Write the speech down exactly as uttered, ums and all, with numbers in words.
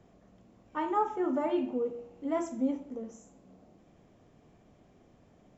I now feel very good less breathless